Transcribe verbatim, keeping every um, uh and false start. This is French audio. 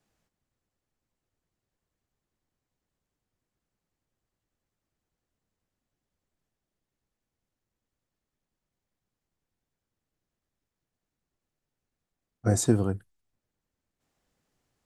Ouais, c'est vrai.